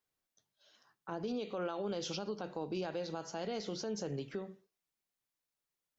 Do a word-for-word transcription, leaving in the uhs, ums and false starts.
Adineko lagunez osatutako bi abesbatza ere zuzentzen ditu.